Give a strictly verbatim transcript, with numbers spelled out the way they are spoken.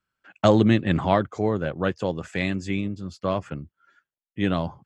element in hardcore that writes all the fanzines and stuff. And, you know,